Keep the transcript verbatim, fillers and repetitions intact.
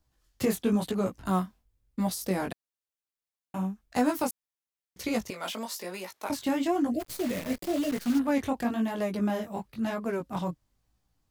Tills du måste gå upp? Ja, måste göra det. Ja. Även fast tre timmar så måste jag veta. Fast jag gör nog också det. Jag kollar liksom, vad är klockan när jag lägger mig och när jag går upp. Aha,